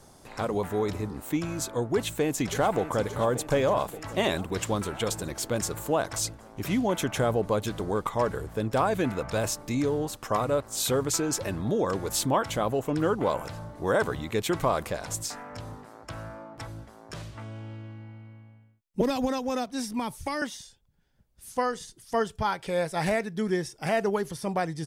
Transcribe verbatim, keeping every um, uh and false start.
how to avoid hidden fees, or which fancy travel credit cards pay off, and which ones are just an expensive flex. If you want your travel budget to work harder, then dive into the best deals, products, services, and more with Smart Travel from NerdWallet, wherever you get your podcasts. What up, what up, what up? This is my first, first, first podcast. I had to do this. I had to wait for somebody just